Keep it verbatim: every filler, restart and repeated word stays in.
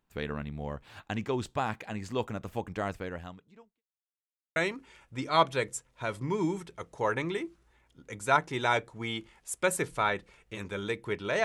Vader anymore. And he goes back and he's looking at the fucking Darth Vader helmet. You don't. The objects have moved accordingly, exactly like we specified in the liquid layout.